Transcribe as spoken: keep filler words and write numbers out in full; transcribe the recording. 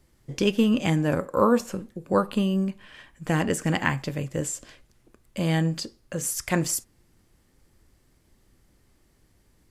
digging and the earth working that is going to activate this, and a kind of